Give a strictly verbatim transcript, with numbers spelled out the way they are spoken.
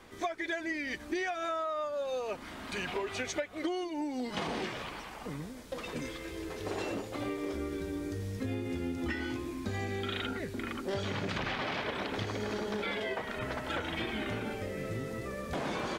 Frikadelli! Ja! Die Brötchen schmecken gut!